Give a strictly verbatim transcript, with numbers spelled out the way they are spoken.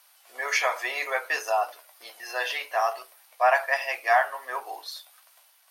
Meu chaveiro é pesado e desajeitado para carregar no meu bolso.